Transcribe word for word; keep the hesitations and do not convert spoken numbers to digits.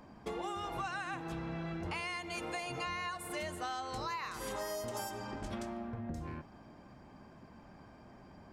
Anything else is a laugh.